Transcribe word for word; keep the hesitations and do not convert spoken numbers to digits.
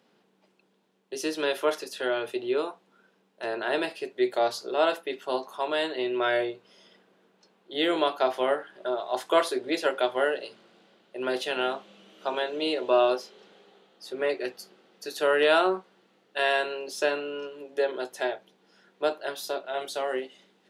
This is my first tutorial video, and I make it because a lot of people comment in my Iruma cover, uh, of course a glitter cover in my channel, comment me about to make a tutorial and send them a tab, but I'm so I'm sorry